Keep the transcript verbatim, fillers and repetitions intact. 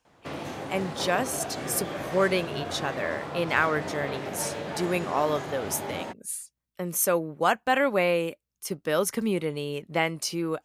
and just supporting each other in our journeys, doing all of those things. And so what better way to build community than to